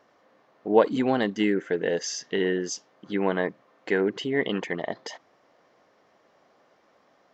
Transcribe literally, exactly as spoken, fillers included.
what you want to do for this is you want to go to your internet,